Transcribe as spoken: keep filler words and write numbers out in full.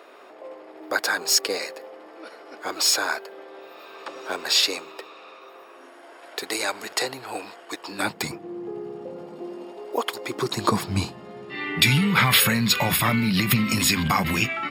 But I'm scared. I'm sad. I'm ashamed. Today I'm returning home with nothing. What will people think of me? Do you have friends or family living in Zimbabwe?